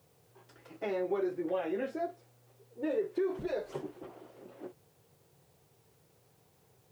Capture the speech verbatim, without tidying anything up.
And what is the y-intercept? Negative two fifths.